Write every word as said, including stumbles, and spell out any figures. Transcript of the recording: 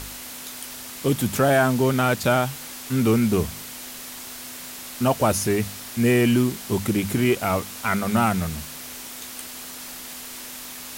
Otu triangle na-acha ndụ ndụ nọkwasị n'elu okirikiri anụnụ anụnụ.